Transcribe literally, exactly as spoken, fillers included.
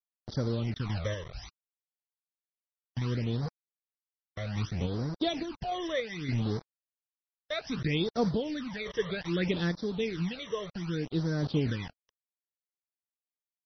each other on each other's balls. You know what I mean? And some bowling? Yeah, go bowling! That's a date. A bowling date's a, like an actual date. Mini golf is, a, is an actual date.